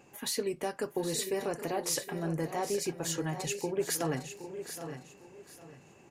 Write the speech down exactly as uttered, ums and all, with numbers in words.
Va facilitar que pogués fer retrats a mandataris i personatges públics de l'època.